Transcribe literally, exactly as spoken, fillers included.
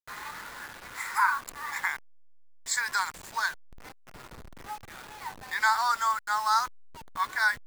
Should have done a flip. You're not, oh no, not loud? Okay.